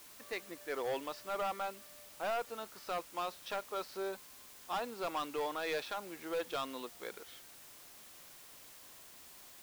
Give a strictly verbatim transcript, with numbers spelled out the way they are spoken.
teknikleri olmasına rağmen hayatını kısaltmaz çakrası aynı zamanda ona yaşam gücü ve canlılık verir.